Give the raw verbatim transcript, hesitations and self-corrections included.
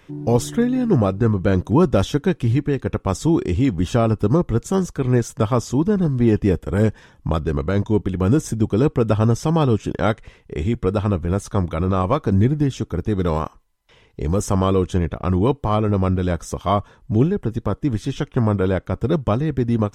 ඔස්ට්‍රේලියානු මධ්‍යම බැංකුව දශක කිහිපයකට පසු එහි විශාලතම ප්‍රතිසංස්කරණය සඳහා සූදානම් වී ඇති අතර මධ්‍යම බැංකුව පිළිබඳ සිදු කළ ප්‍රධාන සමාලෝචනයක් එහි ප්‍රධාන වෙනස්කම් ගණනාවක් නිර්දේශ කර තිබෙනවා. එම සමාලෝචනයට අනුව පාලන මණ්ඩලයක් සහ මුල්‍ය ප්‍රතිපත්ති විශේෂඥ මණ්ඩලයක් අතර බලය බෙදීමක්